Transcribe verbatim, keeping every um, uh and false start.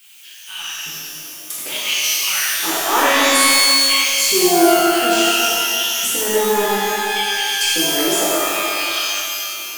to